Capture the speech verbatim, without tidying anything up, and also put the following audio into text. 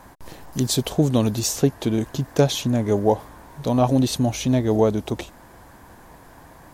Il se trouve dans le district de Kita-Shinagawa, dans l'arrondissement Shinagawa de Tokyo.